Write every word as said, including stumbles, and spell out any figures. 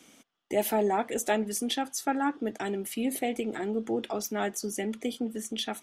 Der Verlag ist ein Wissenschaftsverlag mit einem vielfältigen Angebot aus nahezu sämtlichen Wissenschaften.